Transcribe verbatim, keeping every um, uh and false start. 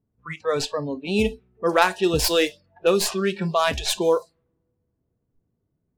free throws from LaVine. Miraculously, those three combined to score